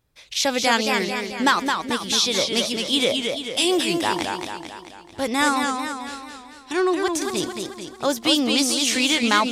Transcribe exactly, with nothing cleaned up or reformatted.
Shove it down in your mouth, mouth, make you shit it, make you eat it. Angry guy. But now, I don't know what to think. I was being mistreated, maltreated.